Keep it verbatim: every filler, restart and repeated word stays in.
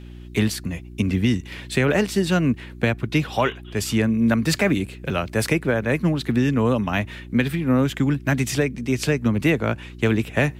elskende individ. Så jeg vil altid sådan være på det hold, der siger, jamen det skal vi ikke, eller der skal ikke være, der er ikke nogen, der skal vide noget om mig, men det er fordi, du har noget at skjule. Nej, det er slet ikke, det er slet ikke noget med det at gøre. Jeg vil ikke have